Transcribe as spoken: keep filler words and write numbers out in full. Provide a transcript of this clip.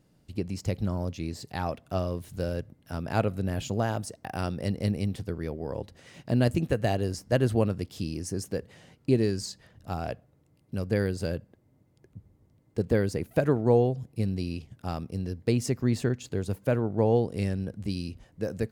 to get these technologies out of the um, out of the national labs um, and and into the real world. And I think that that is that is one of the keys. Is that it is uh, you know there is a that there is a federal role in the um, in the basic research. There's a federal role in the the, the